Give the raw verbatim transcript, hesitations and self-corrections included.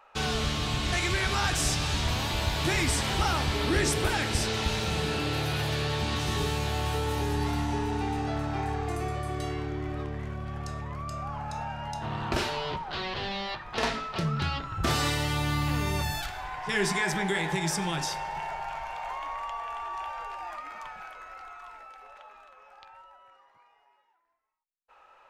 Thank you very much. Peace, love, respect. Cheers, you guys have been great. Thank you so much.